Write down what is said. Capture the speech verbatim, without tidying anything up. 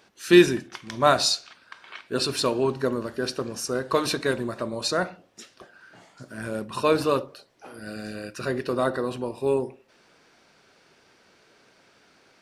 פיזית, ממש. יש אפשרות גם לבקש את הנושא, כל שכן אם אתה משה. בכל זאת, צריך להגיד תודה לקדוש ברוך הוא.